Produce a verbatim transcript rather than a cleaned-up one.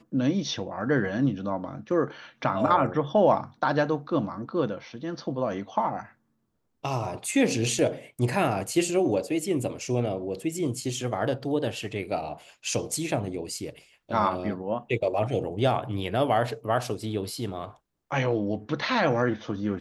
能一起玩的人，你知道吗？就是长大了之后啊，大家都各忙各的，时间凑不到一块儿。啊，确实是。你看啊，其实我最近怎么说呢？我最近其实玩的多的是这个手机上的游戏，啊，比呃，如，这个王者荣耀。你呢，玩是玩手机游戏吗？哎呦，我不太玩手机游戏。